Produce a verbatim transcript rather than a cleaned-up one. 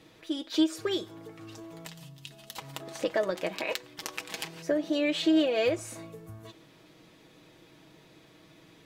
Peachy Sweet. Let's take a look at her. So here she is.